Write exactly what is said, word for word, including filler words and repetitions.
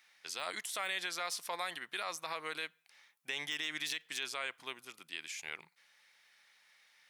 ceza. üç saniye cezası falan gibi biraz daha böyle dengeleyebilecek bir ceza yapılabilirdi diye düşünüyorum.